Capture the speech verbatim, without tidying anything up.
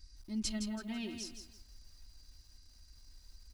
in ten more days.